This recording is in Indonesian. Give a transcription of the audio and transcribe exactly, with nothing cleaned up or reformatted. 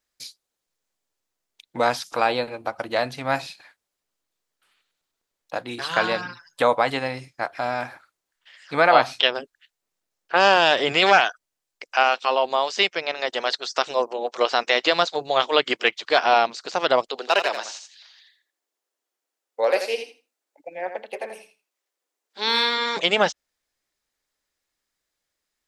Bahas klien tentang kerjaan sih, Mas. Tadi sekalian Ah. jawab aja tadi, heeh. Gimana, Mas? Oke, Mas. Ah, ini, Mak, eee, kalau mau sih pengen ngajak Mas Gustaf ngobrol-ngobrol santai aja, Mas, mumpung aku lagi break juga, eee, Mas Gustaf ada waktu bentar nggak, Mas? Boleh sih. Ngomongin apa nih kita nih? Mmm, ini, Mas